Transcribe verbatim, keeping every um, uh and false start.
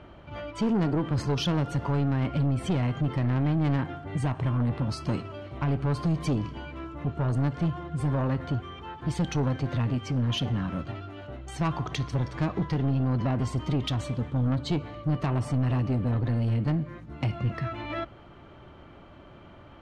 Ciljna grupa slušalaca kojima je emisija Etnika namenjena zapravo ne postoji, ali postoji cilj: upoznati, zavoleti i sačuvati tradiciju našeg naroda. Svakog četvrtka u terminu od dvadeset tri časa do ponoći na talasima Radio Beograda jedan, Etnika.